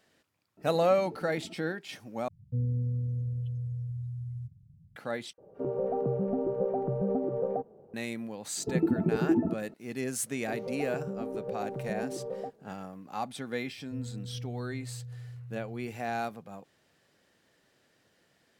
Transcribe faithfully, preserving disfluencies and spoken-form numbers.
Hello, Christ Church. Well, Christ name will stick or not, but it is the idea of the podcast. Um, observations and stories that we have about